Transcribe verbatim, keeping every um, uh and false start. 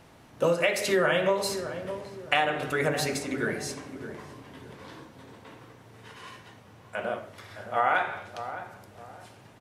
Those exterior angles add up to three hundred sixty degrees. I know. All right. All right.